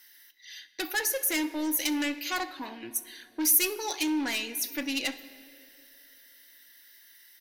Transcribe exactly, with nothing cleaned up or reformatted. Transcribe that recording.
The first examples in the catacombs were single inlays for the